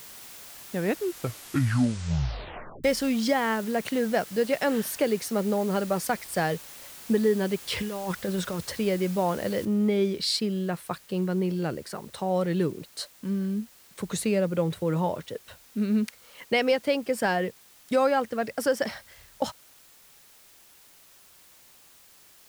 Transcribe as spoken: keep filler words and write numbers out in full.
Jag vet inte. Jo. Jag är så jävla kluven. Du vet, jag önskar liksom att någon hade bara sagt så här: Melina, det är klart att du ska ha tredje barn. Eller nej, chilla fucking vanilla liksom. Ta det lugnt. Mm. Fokusera på de två du har typ. Mm. Nej, men jag tänker så här. Jag har ju alltid varit... Alltså, så här, oh.